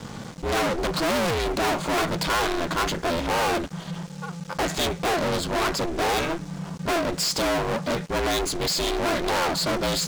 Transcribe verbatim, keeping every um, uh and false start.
Now, the play aimed out for at the time the contract they had, I think that it was warranted then, but it's still, it remains to be seen right now, so there's